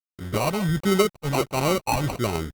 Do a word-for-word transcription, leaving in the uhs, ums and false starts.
زیادہ حکومت کا ہے آئسلینڈ